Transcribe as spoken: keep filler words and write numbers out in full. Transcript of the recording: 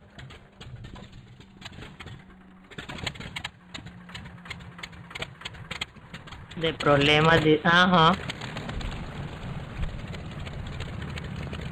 de problemas de... Ajá.